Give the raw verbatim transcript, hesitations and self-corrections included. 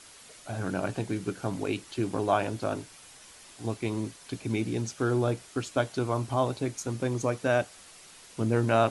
I don't know. I think we've become way too reliant on looking to comedians for like perspective on politics and things like that when they're not